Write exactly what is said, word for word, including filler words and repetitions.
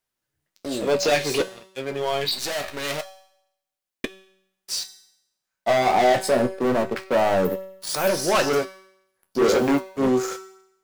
Mm. But Zach is living anyways. Zach, may I Uh, I accidentally threw out the side. Side of what? There's a new move.